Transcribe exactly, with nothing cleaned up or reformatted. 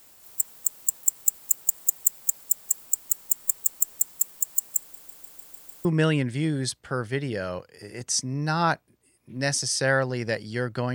two million views per video, it's not necessarily that you're going